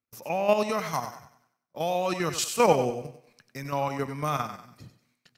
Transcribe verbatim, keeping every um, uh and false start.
with all your heart, all your soul, and all your mind.